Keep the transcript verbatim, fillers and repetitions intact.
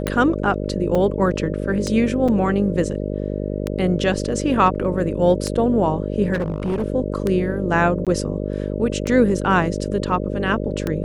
come up to the old orchard for his usual morning visit, and just as he hopped over the old stone wall, he heard a beautiful, clear, loud whistle, which drew his eyes to the top of an apple tree